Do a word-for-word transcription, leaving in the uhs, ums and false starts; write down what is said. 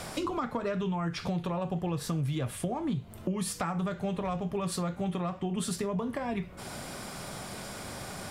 Em como a Coreia do Norte controla a população via fome, o Estado vai controlar a população, vai controlar todo o sistema bancário.